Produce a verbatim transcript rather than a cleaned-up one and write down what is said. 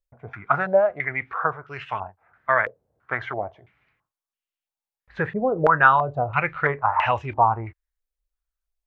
Other than that, you're going to be perfectly fine. All right, thanks for watching. So if you want more knowledge on how to create a healthy body,